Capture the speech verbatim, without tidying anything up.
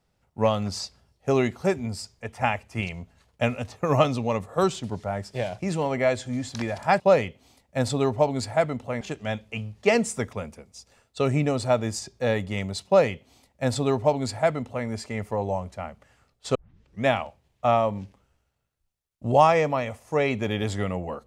runs Hillary Clinton's attack team and runs one of her super PACs. Yeah. He's one of the guys who used to be the hat played. And so the Republicans have been playing shit men against the Clintons. So he knows how this uh, game is played. And so the Republicans have been playing this game for a long time. So now, um, why am I afraid that it is going to work?